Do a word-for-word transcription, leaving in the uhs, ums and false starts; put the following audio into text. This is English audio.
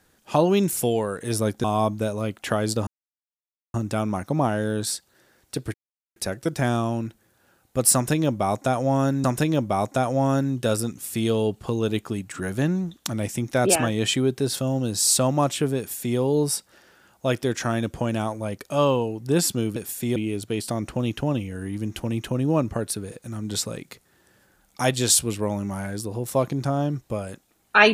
Halloween four is like the mob that like tries to hunt down Michael Myers to protect the town. But something about that one, something about that one doesn't feel politically driven. And I think that's yeah. my issue with this film is so much of it feels like they're trying to point out like, oh, this movie it feels is based on twenty twenty or even twenty twenty-one parts of it. And I'm just like, I just was rolling my eyes the whole fucking time. But I